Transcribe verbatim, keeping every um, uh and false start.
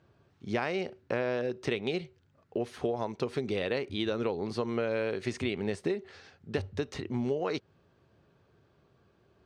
Jeg eh, trenger å få han til å fungere I den rollen som eh, fiskeriminister. Dette må ikke